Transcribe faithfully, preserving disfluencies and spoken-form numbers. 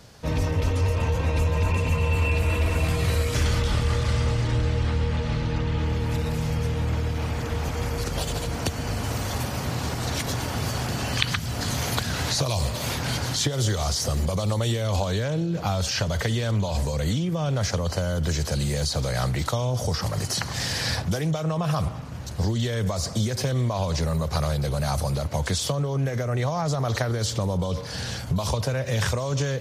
سلام، سیرزیو هستم و برنامه حایل از شبکه ماهواره‌ای و نشرات دیجیتالی صدای آمریکا خوش آمدید. در این برنامه هم روی وضعیت مهاجران و پناهندگان افغان در پاکستان و نگرانی ها از عملکرد اسلام آباد به خاطر اخراج